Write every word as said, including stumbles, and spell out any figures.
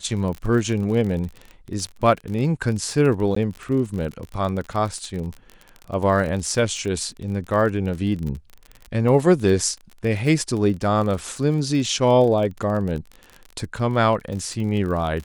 costume of Persian women is but an inconsiderable improvement upon the costume of our ancestress in the Garden of Eden, and over this they hastily don a flimsy shawl-like garment to come out and see me ride.